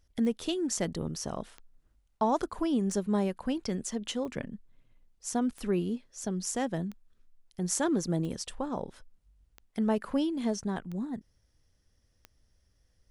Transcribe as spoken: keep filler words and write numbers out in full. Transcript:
And the king said to himself, "All the queens of my acquaintance have children, some three, some seven, and some as many as twelve, and my queen has not one."